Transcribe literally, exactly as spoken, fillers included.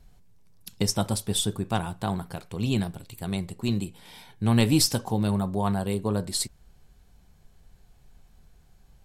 è stata spesso equiparata a una cartolina praticamente, quindi non è vista come una buona regola di sicurezza.